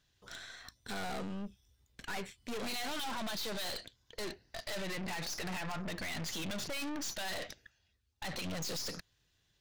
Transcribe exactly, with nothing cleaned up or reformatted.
Um, I feel I mean, like... I don't know how much of it, of an impact it's going to have on the grand scheme of things, but I think it's just a